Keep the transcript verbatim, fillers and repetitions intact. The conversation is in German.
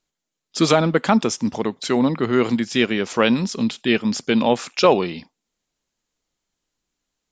Zu seinen bekanntesten Produktionen gehören die Serie Friends und deren Spin-off Joey.